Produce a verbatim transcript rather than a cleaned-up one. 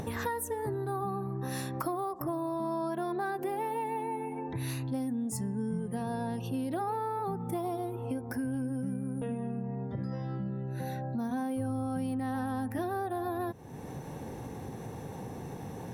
はずの心までレンズが拾ってゆく。迷いながら